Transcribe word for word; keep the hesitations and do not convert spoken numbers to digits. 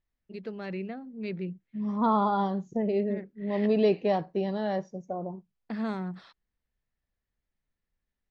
ये तुम्हारी ना मे बी। हाँ सही। मम्मी लेके आती है ना ऐसा सारा। हाँ।